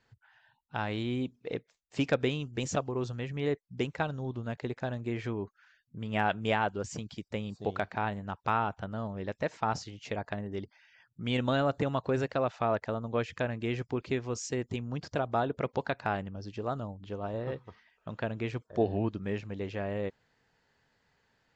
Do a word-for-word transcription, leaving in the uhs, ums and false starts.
Aí é, fica bem, bem saboroso mesmo e é bem carnudo, não é aquele caranguejo minha- miado assim que tem pouca Sim. carne na pata, não. Ele é até fácil de tirar a carne dele. Minha irmã, ela tem uma coisa que ela fala, que ela não gosta de caranguejo porque você tem muito trabalho para pouca carne, mas o de lá não. O de lá é, é um caranguejo porrudo mesmo, ele já é